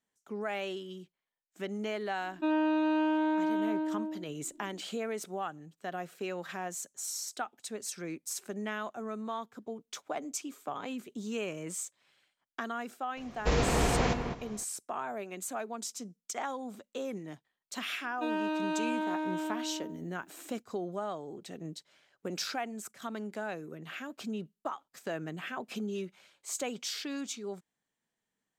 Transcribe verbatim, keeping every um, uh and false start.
grey, vanilla, I don't know, companies. And here is one that I feel has stuck to its roots for now a remarkable twenty-five years. And I find that so inspiring. And so I wanted to delve in to how you can do that in fashion, in that fickle world, and when trends come and go, and how can you buck them, and how can you stay true to your